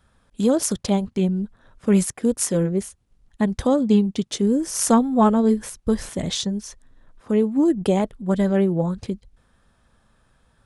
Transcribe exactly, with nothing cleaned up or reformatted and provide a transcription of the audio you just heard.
He also thanked him for his good service and told him to choose some one of his possessions, for he would get whatever he wanted.